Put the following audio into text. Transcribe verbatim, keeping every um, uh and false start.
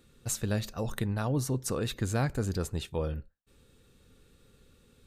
das vielleicht auch genauso zu euch gesagt, dass sie das nicht wollen.